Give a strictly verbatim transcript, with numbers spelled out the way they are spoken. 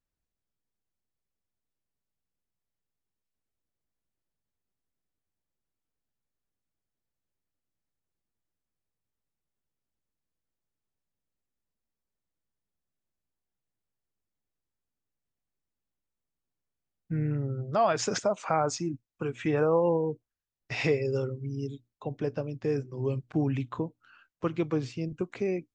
Mm, no, esta está fácil. Prefiero eh, dormir completamente desnudo en público porque pues siento que